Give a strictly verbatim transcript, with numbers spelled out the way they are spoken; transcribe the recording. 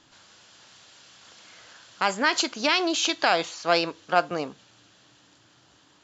а значит я не считаюсь своим родным